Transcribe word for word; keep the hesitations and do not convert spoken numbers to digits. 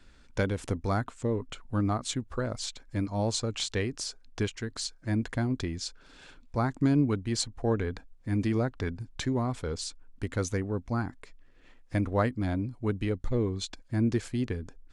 that if the black vote were not suppressed in all such states, districts, and counties, black men would be supported and elected to office because they were black, and white men would be opposed and defeated